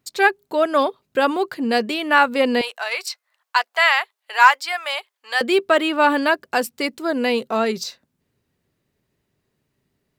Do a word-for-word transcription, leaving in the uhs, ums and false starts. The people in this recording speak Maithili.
महाराष्ट्रक कोनो प्रमुख नदी नाव्य नहि अछि आ तेँ राज्यमे नदी परिवहनक अस्तित्व नहि अछि।